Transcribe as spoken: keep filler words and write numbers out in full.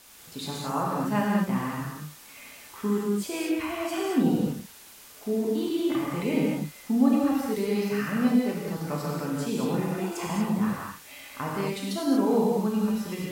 주셔서 감사합니다. 구칠팔삼 님, 고일인 아들은 부모님 합스를 사 학년 때부터 들어서 그런지 영어를 꽤 잘합니다. 아들 추천으로 부모님 합스를